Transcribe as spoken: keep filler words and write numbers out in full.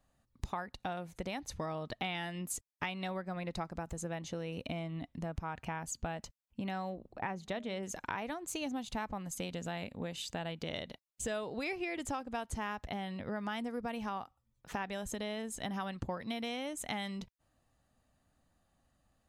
part of the dance world. And I know we're going to talk about this eventually in the podcast, but you know, as judges, I don't see as much tap on the stage as I wish that I did. So we're here to talk about tap and remind everybody how fabulous it is and how important it is. And